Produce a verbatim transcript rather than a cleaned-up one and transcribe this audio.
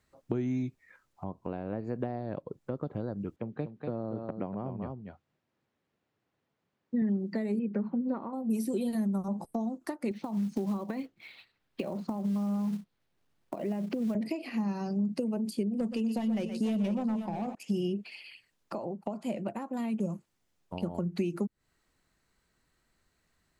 Shopee hoặc là Lazada tớ có thể làm được trong các uh, tập đoàn đó không nhỉ? Ừ, cái đấy thì tớ không rõ. Ví dụ như là nó có các cái phòng phù hợp ấy, kiểu phòng uh, gọi là tư vấn khách hàng, tư vấn chiến lược kinh doanh này kia. Nếu mà nó có thì cậu có thể vẫn apply được, kiểu còn tùy công